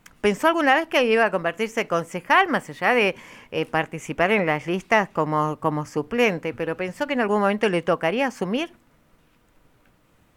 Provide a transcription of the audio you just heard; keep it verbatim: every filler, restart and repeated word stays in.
¿Pensó alguna vez que iba a convertirse en concejal, más allá de eh, participar en las listas como, como suplente? ¿Pero pensó que en algún momento le tocaría asumir?